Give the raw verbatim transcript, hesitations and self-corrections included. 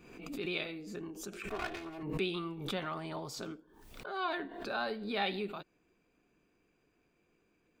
videos and subscribing and being generally awesome. Uh, uh, yeah, you guys.